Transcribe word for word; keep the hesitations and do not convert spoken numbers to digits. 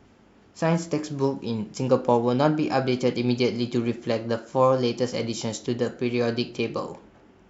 Science textbooks in Singapore will not be updated immediately to reflect the four latest additions to the periodic table